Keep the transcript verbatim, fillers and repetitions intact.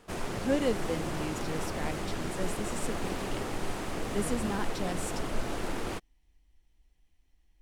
could have been used to describe Jesus, this is significant. This is not just